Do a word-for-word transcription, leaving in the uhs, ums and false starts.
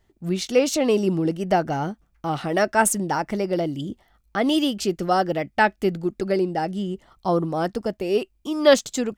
ವಿಶ್ಲೇಷಣೆಲಿ ಮುಳ್ಗಿದ್ದಾಗ ಆ ಹಣಕಾಸಿನ್ ದಾಖಲೆಗಳಲ್ಲಿ ಅನಿರೀಕ್ಷಿತ್ವಾಗ್ ರಟ್ಟಾಗ್ತಿದ್ ಗುಟ್ಟುಗಳಿಂದಾಗಿ ಅವ್ರ್ ಮಾತುಕತೆ ಇನ್ನಷ್ಟ್ ಚುರುಕಾಯ್ತು.